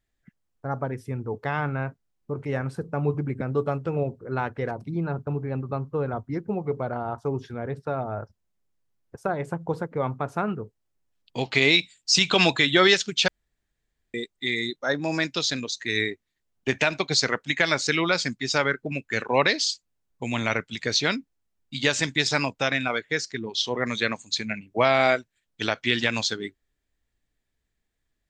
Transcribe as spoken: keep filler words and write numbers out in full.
están apareciendo canas, porque ya no se está multiplicando tanto como la queratina, no se está multiplicando tanto de la piel como que para solucionar esas, esas, esas cosas que van pasando. Ok, sí, como que yo había escuchado, eh, hay momentos en los que de tanto que se replican las células empieza a haber como que errores, como en la replicación, y ya se empieza a notar en la vejez que los órganos ya no funcionan igual, que la piel ya no se ve.